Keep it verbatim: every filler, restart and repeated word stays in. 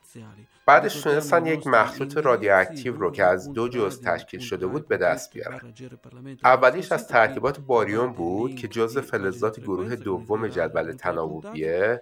بعدش تونستن یک مخلوط رادیواکتیو رو که از دو جزء تشکیل شده بود به دست بیارن. اولیش از ترکیبات باریوم بود که جزء فلزات گروه دوم جدول تناوبیه